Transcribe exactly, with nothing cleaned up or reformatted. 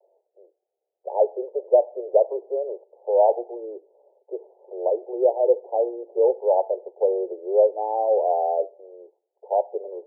I think that Justin Jefferson is probably just slightly ahead of Tyreek Hill for Offensive Player of the Year right now. Uh, he topped him in